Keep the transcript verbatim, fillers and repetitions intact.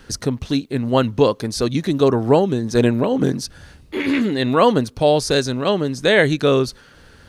is complete in one book. And so you can go to Romans, and in Romans, in Romans, Paul says in Romans there, he goes,